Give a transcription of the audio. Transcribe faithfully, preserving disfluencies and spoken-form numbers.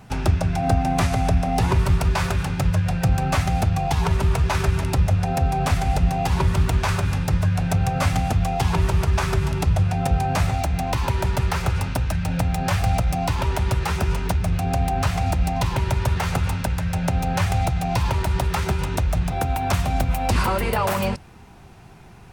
考虑到五年。